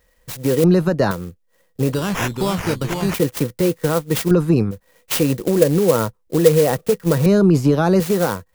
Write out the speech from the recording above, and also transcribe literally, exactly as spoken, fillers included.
סדירים לבדם. נדרש כוח ובסיס של צוותי קרב משולבים, שידעו לנוע ולהעתק מהר מזירה לזירה,